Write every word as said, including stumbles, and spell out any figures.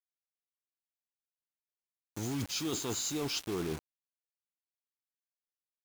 Вы че, совсем что ли?